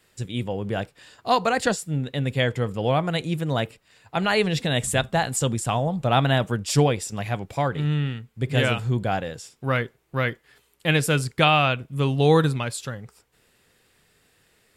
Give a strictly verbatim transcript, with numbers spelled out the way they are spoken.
of evil would be like, oh, but I trust in, in the character of the Lord. I'm going to even like, I'm not even just going to accept that and still be solemn, but I'm going to rejoice and like have a party mm, because yeah. of who God is. Right, right. And it says, God, the Lord is my strength.